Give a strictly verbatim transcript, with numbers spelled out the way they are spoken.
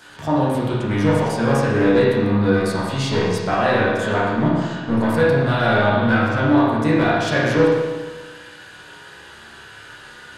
Prendre une photo tous les jours, forcément, ça de la bête, tout le monde s'en fiche et elle disparaît euh, très rapidement. Donc en fait, on a, on a vraiment à côté, bah, chaque jour,